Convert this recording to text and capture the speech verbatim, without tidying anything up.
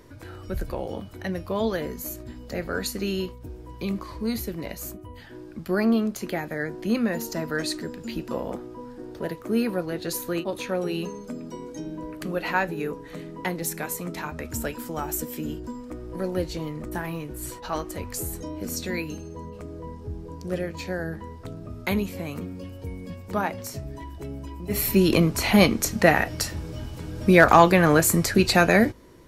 with a goal, and the goal is diversity, inclusiveness, bringing together the most diverse group of people, politically, religiously, culturally, what have you, and discussing topics like philosophy, religion, science, politics, history, literature, anything, but with the intent that we are all going to listen to each other